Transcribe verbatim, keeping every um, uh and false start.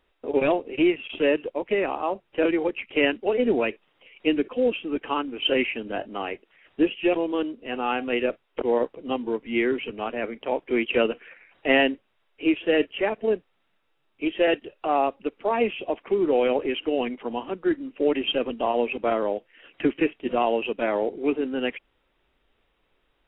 Well, he said, okay, I'll tell you what you can. Well, anyway, in the course of the conversation that night, this gentleman and I made up for a number of years of not having talked to each other, and he said, Chaplain, he said, uh, the price of crude oil is going from one hundred forty-seven dollars a barrel to fifty dollars a barrel within the next